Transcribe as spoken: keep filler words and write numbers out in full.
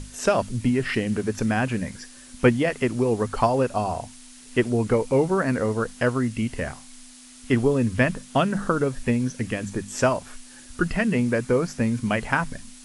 self be ashamed of its imaginings, but yet it will recall it all. It will go over and over every detail. It will invent unheard of things against itself, pretending that those things might happen.